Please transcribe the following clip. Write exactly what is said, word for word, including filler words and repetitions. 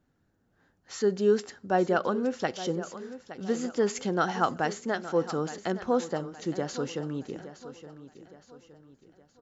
Seduced by their own reflections, visitors cannot help but snap photos and post them to their social media.